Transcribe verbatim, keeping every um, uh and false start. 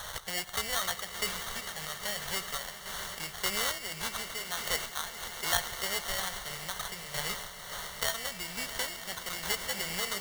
Elle est connue en matière statistique comme un fait record. Il est connu le Digital Market Act, l'acte référence marché numérique, permet de lutter contre les effets de monopoles.